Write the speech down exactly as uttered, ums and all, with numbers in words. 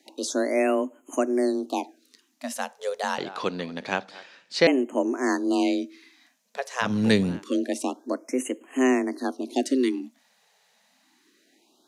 อิสราเอลคนหนึ่งกับกษัตริย์โยดาอีกคนหนึ่งนะครับเช่นผมอ่านในพระธรรมหนึ่งพลกษัตริย์บทที่สิบห้านะครับในข้อที่หนึ่ง